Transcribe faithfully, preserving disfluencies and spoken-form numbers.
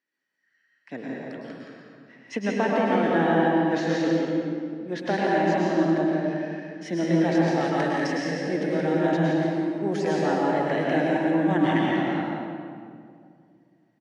Sitten me patinoidaan, jos, jos tarina on sellainen, että siinä on likaiset vaatteet, niin niitä voidaan myös uusia vaatteita, eikä vanhaa.